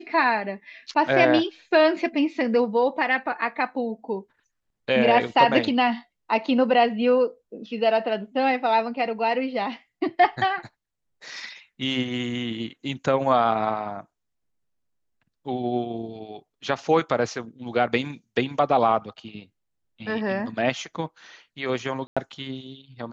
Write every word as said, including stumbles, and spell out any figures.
cara. Passei a É, minha infância pensando, eu vou para Pa- Acapulco. é, eu Engraçado que também. na, aqui no Brasil fizeram a tradução e falavam que era o Guarujá. E então a, o, já foi, parece um lugar bem, bem badalado aqui em- em- no Aham. México, e hoje é um lugar que realmente